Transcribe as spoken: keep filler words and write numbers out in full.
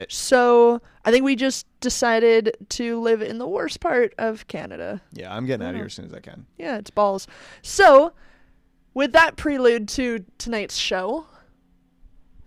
So I think we just decided to live in the worst part of Canada. Yeah, I'm getting out of here as soon as I can. Yeah, it's balls. So with that prelude to tonight's show,